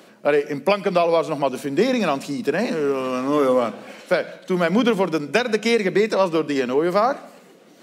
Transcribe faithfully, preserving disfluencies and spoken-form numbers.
Allee, in Plankendal waren ze nog maar de funderingen aan het gieten. Hè? Enfin, toen mijn moeder voor de derde keer gebeten was door die ooievaar,